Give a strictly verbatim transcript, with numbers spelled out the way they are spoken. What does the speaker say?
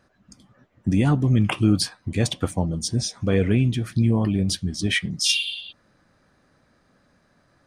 The album includes guest performances by a range of New Orleans musicians.